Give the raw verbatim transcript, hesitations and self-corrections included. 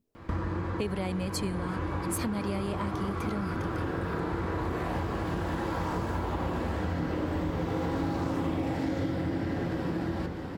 에브라임의 죄와 사마리아의 악이 드러나도다.